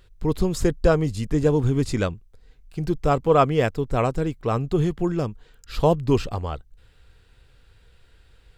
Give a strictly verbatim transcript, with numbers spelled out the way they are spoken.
প্রথম সেটটা আমি জিতে যাবো ভেবেছিলাম, কিন্তু তারপর আমি এত তাড়াতাড়ি ক্লান্ত হয়ে পড়লাম। সব দোষ আমার।